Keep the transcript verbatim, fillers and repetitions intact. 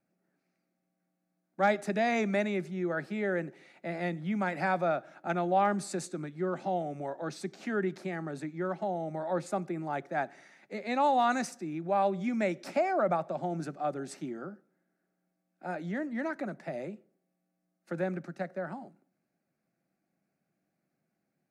Right? Today, many of you are here and, and you might have a, an alarm system at your home or, or security cameras at your home or, or something like that. In all honesty, while you may care about the homes of others here, uh, you're, you're not going to pay for them to protect their home.